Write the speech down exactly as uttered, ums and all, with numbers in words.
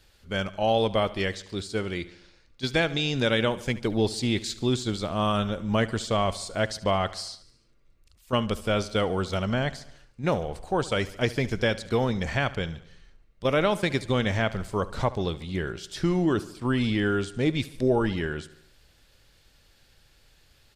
been all about the exclusivity. Does that mean that I don't think that we'll see exclusives on Microsoft's Xbox from Bethesda or ZeniMax? No, of course I, I think that that's going to happen, but I don't think it's going to happen for a couple of years. Two or three years, maybe four years.